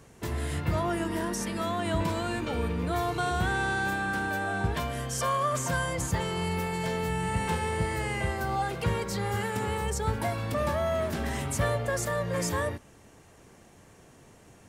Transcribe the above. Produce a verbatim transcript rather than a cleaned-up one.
我欲有時我又會瞞我嗎？瑣碎事還記住昨的嗎？差唔多心裏想。